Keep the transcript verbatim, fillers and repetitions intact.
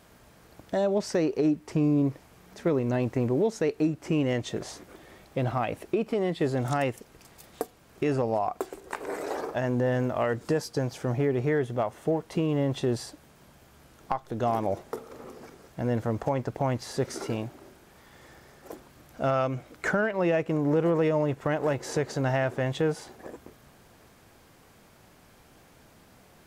and we'll say eighteen, it's really nineteen, but we'll say eighteen inches in height. eighteen inches in height is a lot. And then our distance from here to here is about fourteen inches octagonal. And then from point to point, sixteen. Um, currently I can literally only print like six and a half inches.